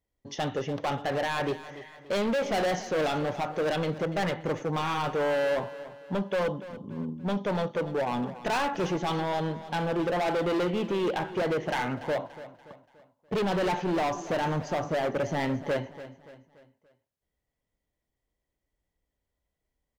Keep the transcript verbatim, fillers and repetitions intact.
centocinquanta gradi, e invece adesso l'hanno fatto veramente bene, profumato, molto molto molto buono. Tra l'altro ci sono, hanno ritrovato delle viti a piede franco, prima della fillossera, non so se hai presente.